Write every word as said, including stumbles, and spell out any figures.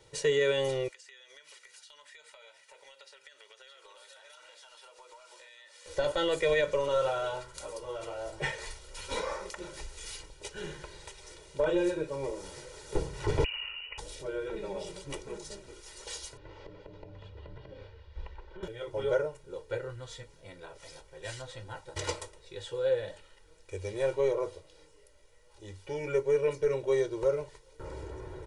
Que se lleven, que se lleven bien porque estas son ofiófagas. Está como otra serpiente, lo que pasa es que la cosa es grande, esa no se la puede comer porque... Tapan lo que voy a por una de las... a por una de las... Vaya día de tomar. Vaya día de tomar. ¿Con perro? Los perros no se, en, la, en las peleas no se matan. Si eso es... Que tenía el cuello roto. ¿Y tú le puedes romper un cuello a tu perro?